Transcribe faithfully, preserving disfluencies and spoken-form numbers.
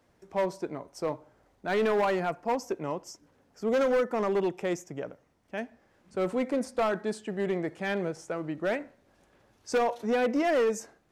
post-it notes. So now you know why you have post-it notes, because we're going to work on a little case together. Okay? So if we can start distributing the canvas, that would be great. So the idea is